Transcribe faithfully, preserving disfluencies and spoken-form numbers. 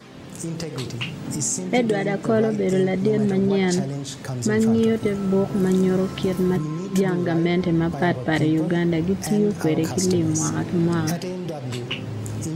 Edward akolo bedo ladien manyien mang'iyo textbook manyoro kit majangamente mapat par Uganda gitiyo kwede kilim mwaka ki mwaka.